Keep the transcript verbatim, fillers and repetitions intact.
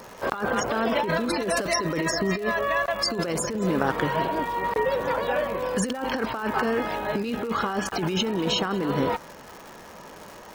पाकिस्तान के दूसरे सबसे बड़े सूबे सूबे सिंध में वाक़ है। जिला थरपारकर मीरपुर खास डिवीजन में शामिल है।